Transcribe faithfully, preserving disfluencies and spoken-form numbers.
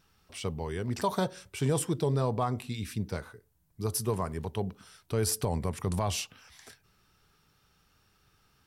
przebojem i trochę przyniosły to neobanki i fintechy. Zdecydowanie, bo to, to jest stąd. Na przykład wasz